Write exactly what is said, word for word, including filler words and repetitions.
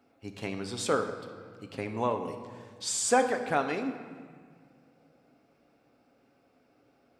He came as a servant. He came lowly. Second coming,